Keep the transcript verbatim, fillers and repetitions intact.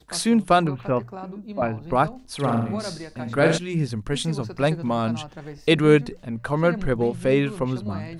soon found himself by his bright surroundings, and gradually his impressions of Blancmange, Edward, and Comrade Preble faded from his mind.